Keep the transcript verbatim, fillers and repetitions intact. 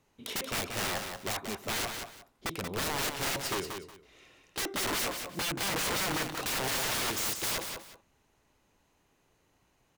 He kicked like hell, Rocky thought. He can run like hell too. Get the roof! My brother Herman called out his stuff.